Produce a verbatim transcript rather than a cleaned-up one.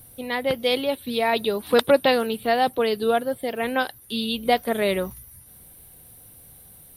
La original de Delia Fiallo fue protagonizada por Eduardo Serrano y Hilda Carrero.